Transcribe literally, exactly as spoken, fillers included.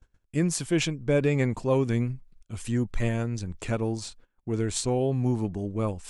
insufficient bedding and clothing, a few pans and kettles were their sole movable wealth.